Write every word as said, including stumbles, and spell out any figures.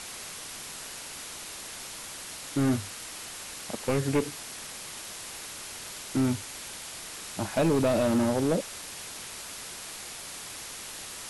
امم كويس جدا. امم حلو ده انا والله